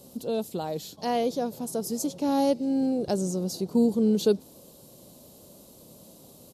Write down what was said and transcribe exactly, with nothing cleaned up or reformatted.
und äh, Fleisch. Äh, ich auch fast auf Süßigkeiten, also sowas wie Kuchen, Chips.